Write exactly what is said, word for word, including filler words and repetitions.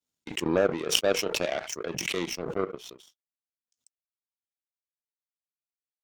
to levy a special tax for educational purposes.